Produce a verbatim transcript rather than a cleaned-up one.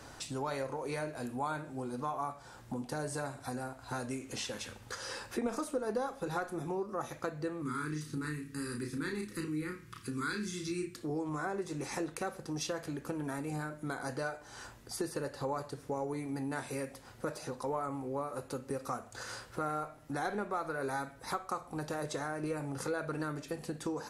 زوايا الرؤية، الألوان والإضاءة ممتازة على هذه الشاشة. فيما يخص بالأداء فالهاتف المحمول راح يقدم معالج بثمانية أنوية، المعالج الجديد وهو المعالج اللي حل كافة المشاكل اللي كنا نعانيها مع أداء سلسلة هواتف هواوي من ناحية فتح القوائم والتطبيقات. فلعبنا بعض الألعاب، حقق نتائج عالية من خلال برنامج انتن تو،